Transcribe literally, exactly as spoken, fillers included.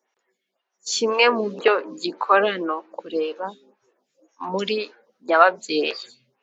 Kimwe mu byo gikora ni ukureba muri nyababyeyi